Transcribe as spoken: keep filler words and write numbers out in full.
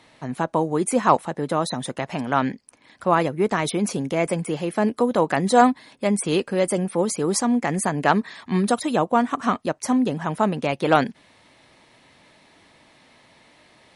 文發佈會之後發表咗上述嘅評論。佢話由於大選前嘅政治氣氛高度緊張，因此佢嘅政府小心謹慎咁唔作出有關黑客入侵影響方面嘅結論。